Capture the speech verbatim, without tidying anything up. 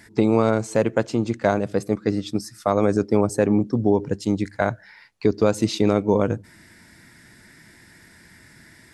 Tenho uma série pra te indicar, né? Faz tempo que a gente não se fala, mas eu tenho uma série muito boa pra te indicar que eu tô assistindo agora.